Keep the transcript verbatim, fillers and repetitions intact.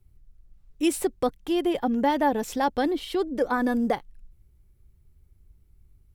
इस पक्के दे अंबै दा रसलापन शुद्ध आनंद ऐ।